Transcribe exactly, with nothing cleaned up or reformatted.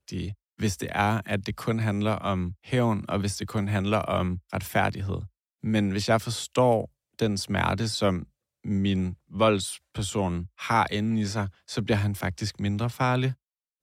rigtige, hvis det er, at det kun handler om hævn, og hvis det kun handler om retfærdighed. Men hvis jeg forstår den smerte, som min voldsperson har inde i sig, så bliver han faktisk mindre farlig.